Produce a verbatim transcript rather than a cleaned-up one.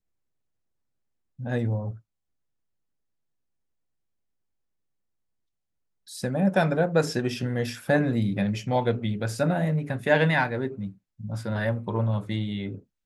ايوه، سمعت عن راب بس مش مش فان لي، يعني مش معجب بيه. بس انا يعني كان في اغاني عجبتني، مثلا ايام كورونا في